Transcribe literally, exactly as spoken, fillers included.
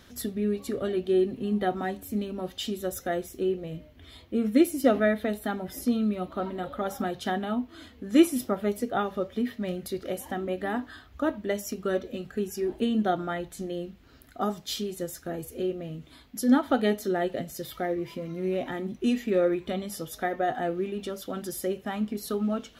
to be with you all again in the mighty name of Jesus Christ. Amen. If this is your very first time of seeing me or coming across my channel, this is Prophetic Hour of Upliftment with Esther Mega. God bless you. God increase you in the mighty name of Jesus Christ. Amen. Do not forget to like and subscribe if you're new here, and if you're a returning subscriber, I really just want to say thank you so much